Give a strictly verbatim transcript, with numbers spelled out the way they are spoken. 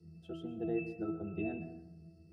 diversos indrets del continent.